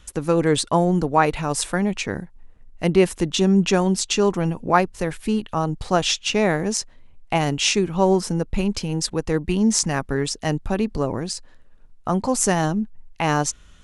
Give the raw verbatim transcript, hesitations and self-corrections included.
The voters own the White House furniture, and if the Jim Jones children wipe their feet on plush chairs and shoot holes in the paintings with their bean snappers and putty blowers, Uncle Sam asked,